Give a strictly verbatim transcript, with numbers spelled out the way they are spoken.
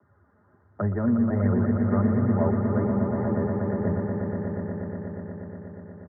A young male is running while playing tennis.